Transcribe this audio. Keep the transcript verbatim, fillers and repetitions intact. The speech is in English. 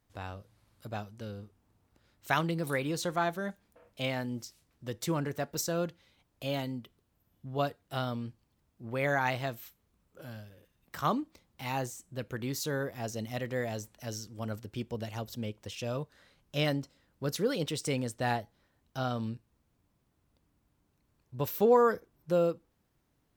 about about the founding of Radio Survivor and the two hundredth episode, and what um where I have uh, come as the producer, as an editor, as as one of the people that helps make the show. And what's really interesting is that um before the